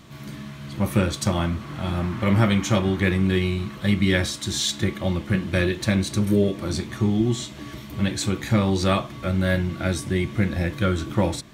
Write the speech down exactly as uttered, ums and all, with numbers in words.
It's my first time, um, but I'm having trouble getting the A B S to stick on the print bed. It tends to warp as it cools, and it sort of curls up, and then as the print head goes across,